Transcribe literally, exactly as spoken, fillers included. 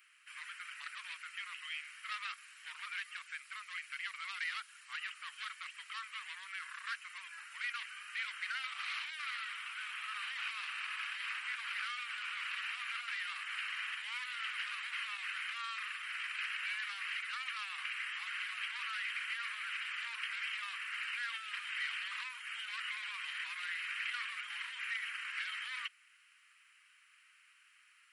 Totalmente desmarcado, atención a su entrada por la derecha, centrando al interior del área. Allá está Huertas tocando, el balón es rechazado por Molinos. Tiro final, ¡gol! El Zaragoza, con tiro final desde el frontal del área. Gol de Zaragoza a pesar de la mirada hacia la zona izquierda de su portería de Urrutia. Morortu ha clavado a la izquierda de Urruti el gol.